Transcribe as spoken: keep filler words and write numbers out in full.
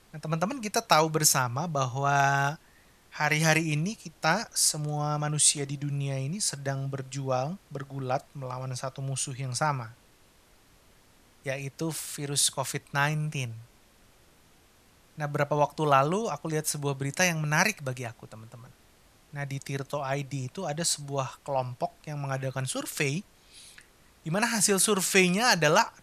Nah, teman-teman, kita tahu bersama bahwa hari-hari ini kita semua manusia di dunia ini sedang berjuang, bergulat melawan satu musuh yang sama, yaitu virus covid sembilan belas. Nah, beberapa waktu lalu aku lihat sebuah berita yang menarik bagi aku, teman-teman. Nah, di Tirto I D itu ada sebuah kelompok yang mengadakan survei, di mana hasil surveinya adalah